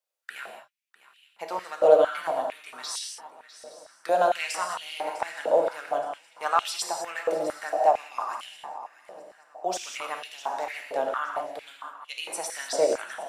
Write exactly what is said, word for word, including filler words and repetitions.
He tuntuvat olevan elämän ytimessä. Työnantaja sanelee heille päivän ohjelman ja lapsista huolehtiminen täyttää vapaa-ajan. Uskon heidän pitävän perhettään annettuna ja itsestään selvänä.